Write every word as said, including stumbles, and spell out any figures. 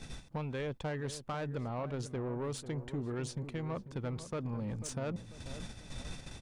One day a tiger spied them out as they were roasting tubers and came up to them suddenly and said,